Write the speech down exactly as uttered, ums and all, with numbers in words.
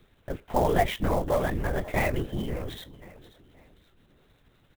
of Polish noble and military heroes.